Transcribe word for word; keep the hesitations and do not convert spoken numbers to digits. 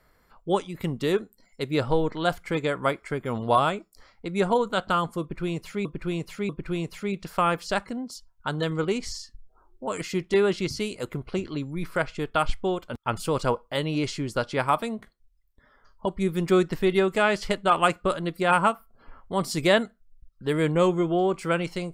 What you can do, if you hold left trigger, right trigger and Y, if you hold that down for between three, between three, between three to five seconds and then release, what it should do, as you see, it'll completely refresh your dashboard and, and sort out any issues that you're having. Hope you've enjoyed the video, guys. Hit that like button if you have. Once again, there are no rewards or anything